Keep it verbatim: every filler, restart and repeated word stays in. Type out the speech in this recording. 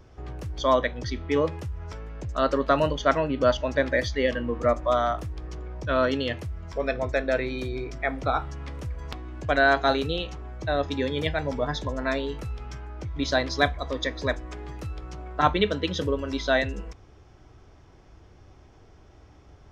soal teknik sipil, uh, terutama untuk sekarang lagi bahas konten T S D ya, dan beberapa uh, ini ya konten-konten dari M K. Pada kali ini uh, videonya ini akan membahas mengenai desain slab atau check slab. Tahap ini penting sebelum mendesain